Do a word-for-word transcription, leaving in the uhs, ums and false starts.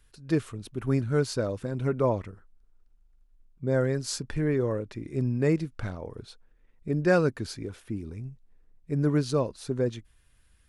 the difference between herself and her daughter. Marian's superiority in native powers, in delicacy of feeling, in the results of education.